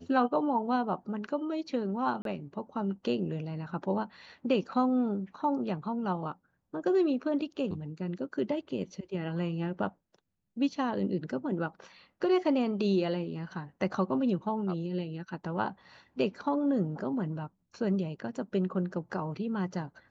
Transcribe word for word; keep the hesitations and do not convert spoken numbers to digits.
เราก็มองว่าแบบมันก็ไม่เชิงว่าแบ่งเพราะความเก่งหรืออะไรนะคะเพราะว่าเด็กห้องห้องอย่างห้องเราอ่ะมันก็จะมีเพื่อนที่เก่งเหมือนกันก็คือได้เกรดเฉลี่ยอะไรอย่างเงี้ยแบบวิชาอื่นๆก็เหมือนแบบก็ได้คะแนนดีอะไรอย่างเงี้ยค่ะแต่เขาก็มาอยู่ห้องนี้อะไรอย่างเงี้ยค่ะแต่ว่าเด็กห้องหนึ่งก็เหมือนแบบส่วนใหญ่ก็จะเป็นคนเก่าๆที่มาจาก